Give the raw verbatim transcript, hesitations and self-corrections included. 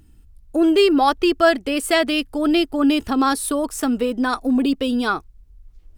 उं'दी मौती पर देसै दे कोने कोने थमां सोग संवेदनां उमड़ी पेइयां।